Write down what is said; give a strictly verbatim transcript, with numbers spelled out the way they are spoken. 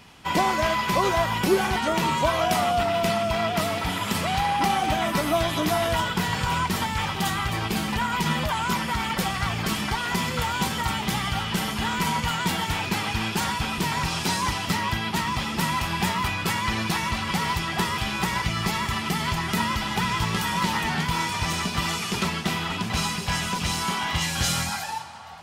Put that, put that land on fire. Land, land, land, land.